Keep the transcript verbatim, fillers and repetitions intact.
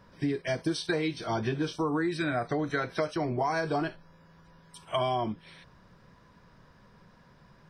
the, at this stage. I did this for a reason, and I told you I'd touch on why I done it. Um,